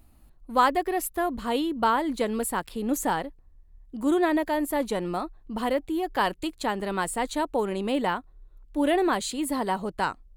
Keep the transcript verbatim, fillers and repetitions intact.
वादग्रस्त भाई बाल जन्मसाखीनुसार, गुरु नानकांचा जन्म भारतीय कार्तिक चांद्रमासाच्या पौर्णिमेला पूरणमाशी झाला होता.